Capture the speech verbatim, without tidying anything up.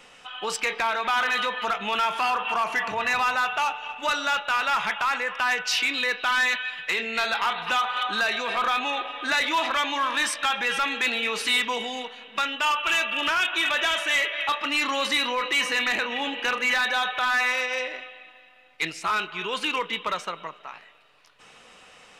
उसके कारोबार में जो मुनाफा और प्रॉफिट होने वाला था वो अल्लाह ताला हटा लेता है, छीन लेता है। इन्नल अब्दा लयुहरमु लयुहरमुर रिज़्क़ बिज़ंबिन युसीबुहु, बंदा अपने गुनाह की वजह से अपनी रोजी रोटी से महरूम कर दिया जाता है। इंसान की रोजी रोटी पर असर पड़ता है।